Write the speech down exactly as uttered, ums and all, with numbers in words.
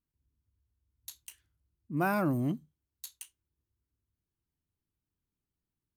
márùn-ún